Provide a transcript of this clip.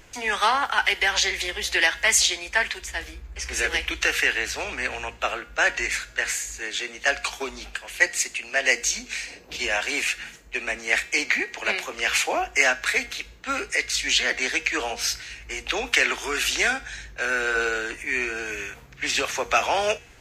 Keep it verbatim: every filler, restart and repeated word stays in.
continuera à héberger le virus de l'herpès génital toute sa vie. Est-ce que c'est vrai ? Vous avez tout à fait raison, mais on n'en parle pas d'herpès génital chronique. En fait, c'est une maladie qui arrive de manière aiguë pour la mmh. première fois et après qui peut être sujet à des récurrences. Et donc, elle revient euh, euh, plusieurs fois par an.